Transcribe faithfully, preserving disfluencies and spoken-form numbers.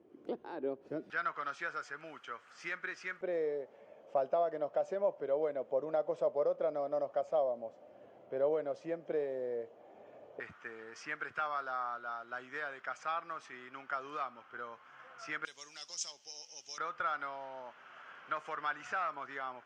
Claro. Ya nos conocías hace mucho. Siempre, siempre faltaba que nos casemos, pero bueno, por una cosa o por otra no, no nos casábamos. Pero bueno, siempre, este, siempre estaba la, la, la idea de casarnos y nunca dudamos, pero siempre por una cosa o por, o por otra no, no formalizábamos, digamos.